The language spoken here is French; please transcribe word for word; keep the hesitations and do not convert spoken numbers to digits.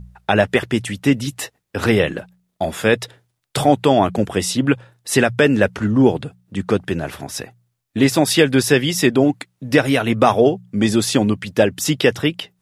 à la perpétuité dite réelle. En fait, trente ans incompressibles, c'est la peine la plus lourde du code pénal français. L'essentiel de sa vie, c'est donc derrière les barreaux, mais aussi en hôpital psychiatrique,